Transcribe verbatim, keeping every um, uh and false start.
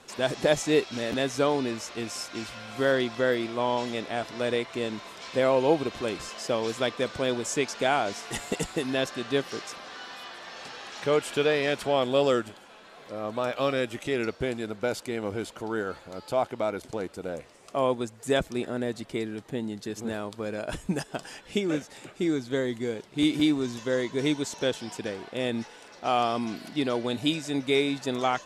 That, that's it, man. That zone is, is, is very, very long and athletic, and they're all over the place. So it's like they're playing with six guys, and that's the difference. Coach, today, Antoine Lillard, uh, my uneducated opinion, the best game of his career. Uh, talk about his play today. Oh, it was definitely uneducated opinion just now, but uh, nah, he was he was very good. He he was very good. He was special today, and um, you know, when he's engaged and locked